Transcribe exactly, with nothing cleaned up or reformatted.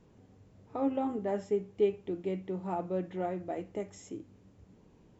how long does it take to get to Harbour Drive by taxi